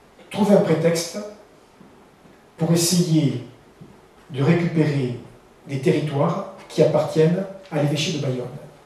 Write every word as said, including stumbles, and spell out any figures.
trouve un prétexte pour essayer de récupérer des territoires qui appartiennent à l'évêché de Bayonne.